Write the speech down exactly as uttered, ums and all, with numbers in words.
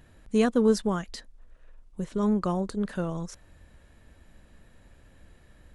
The other was white, with long golden curls.